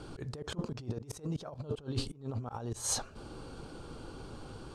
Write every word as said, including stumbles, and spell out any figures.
der Clubmitglieder. Die sende ich auch natürlich Ihnen nochmal alles